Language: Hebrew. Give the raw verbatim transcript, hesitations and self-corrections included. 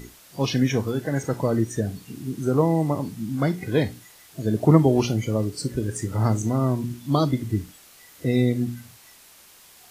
או שמישהו אחר ייכנס לקואליציה. זה לא, מה, מה יקרה? הרי לכולם ברור שהממשלה הזאת סופר יציבה, אז מה, מה הביג דיל?